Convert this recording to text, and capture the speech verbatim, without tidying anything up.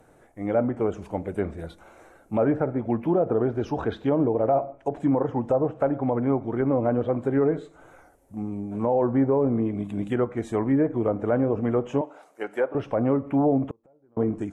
en el ámbito de sus competencias. Madrid Articultura, a través de su gestión, logrará óptimos resultados, tal y como ha venido ocurriendo en años anteriores. No olvido, ni, ni, ni quiero que se olvide, que durante el año dos mil ocho el Teatro Español tuvo un total de noventa y